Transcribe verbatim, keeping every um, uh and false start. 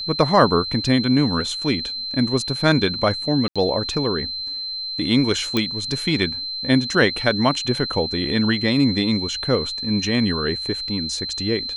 but the harbor contained a numerous fleet and was defended by formidable artillery. The English fleet was defeated, and Drake had much difficulty in regaining the English coast in January fifteen sixty-eight.